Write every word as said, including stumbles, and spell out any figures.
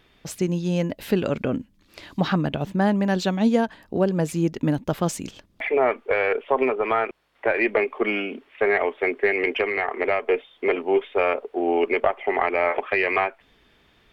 الفلسطينيين في الأردن. محمد عثمان من الجمعية والمزيد من التفاصيل. احنا صرنا زمان تقريبا كل سنة أو سنتين بنجمع ملابس ملبوسة ونبعثهم على مخيمات